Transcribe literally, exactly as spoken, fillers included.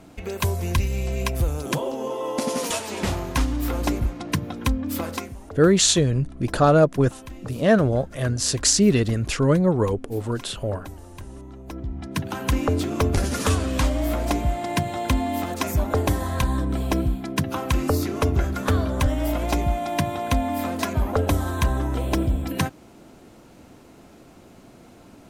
Very soon, we caught up with the animal and succeeded in throwing a rope over its horn.